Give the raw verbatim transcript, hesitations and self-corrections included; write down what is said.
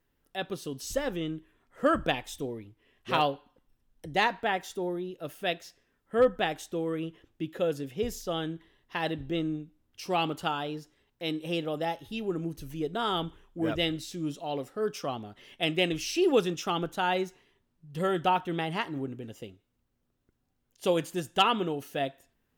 episode seven, her backstory. Yep. How that backstory affects her backstory because if his son had been traumatized and hated all that, he would have moved to Vietnam, where yep. then soothes all of her trauma. And then if she wasn't traumatized, her Doctor Manhattan wouldn't have been a thing. So it's this domino effect